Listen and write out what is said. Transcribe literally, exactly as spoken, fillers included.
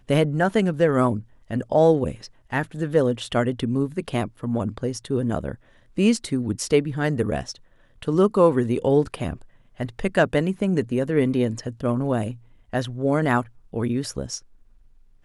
They had nothing of their own, and always, after the village started to move the camp from one place to another, these two would stay behind the rest, to look over the old camp and pick up anything that the other Indians had thrown away as worn out or useless.